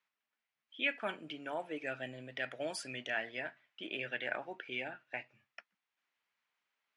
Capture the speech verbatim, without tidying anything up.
Hier konnten die Norwegerinnen mit der Bronzemedaille die Ehre der Europäer retten.